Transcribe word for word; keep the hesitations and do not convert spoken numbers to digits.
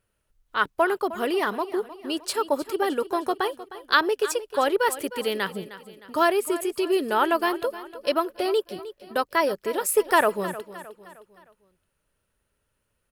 ଆପଣଙ୍କ ଭଳି ଆମକୁ ମିଛ କହୁଥିବା ଲୋକଙ୍କ ପାଇଁ ଆମେ କିଛି କରିବା ସ୍ଥିତିରେ ନାହୁଁ। ଘରେ ସିସିଟିଭି ନ ଲଗାନ୍ତୁ ଏବଂ ତେଣିକି ଡକାୟତିର ଶିକାର ହୁଅନ୍ତୁ।